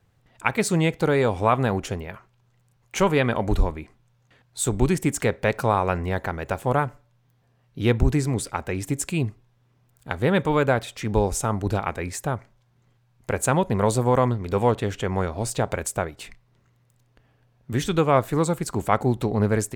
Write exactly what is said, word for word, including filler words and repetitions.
Aké sú niektoré jeho hlavné učenia? Čo vieme o Budhovi? Sú buddhistické peklá len nejaká metafora? Je buddhizmus ateistický? A vieme povedať, či bol sám Buddha ateista? Pred samotným rozhovorom mi dovoľte ešte môjho hostia predstaviť. Vyštudoval Filozofickú fakultu Univerzity